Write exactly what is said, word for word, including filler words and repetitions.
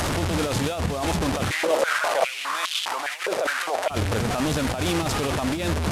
puntos de la ciudad podamos contar con una oferta que reúne lo mejor del talento local, presentándose en tarimas, pero también